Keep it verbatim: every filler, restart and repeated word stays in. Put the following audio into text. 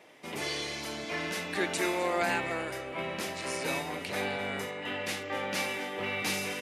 Could do whatever, just don't care.